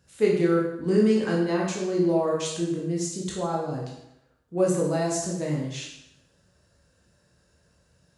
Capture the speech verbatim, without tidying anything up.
figure, looming unnaturally large through the misty twilight, was the last to vanish.